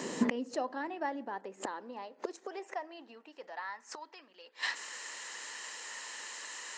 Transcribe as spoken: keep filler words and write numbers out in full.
कई चौंकाने वाली बातें सामने आई। कुछ पुलिसकर्मी ड्यूटी के दौरान सोते मिले।